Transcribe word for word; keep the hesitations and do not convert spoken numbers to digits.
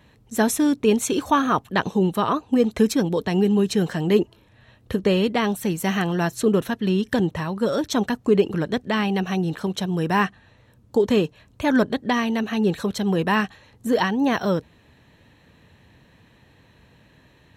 Giáo sư tiến sĩ khoa học Đặng Hùng Võ, nguyên Thứ trưởng Bộ Tài nguyên Môi trường khẳng định, thực tế đang xảy ra hàng loạt xung đột pháp lý cần tháo gỡ trong các quy định của Luật Đất đai năm hai nghìn không trăm mười ba. Cụ thể, theo Luật Đất đai năm hai nghìn không trăm mười ba, dự án nhà ở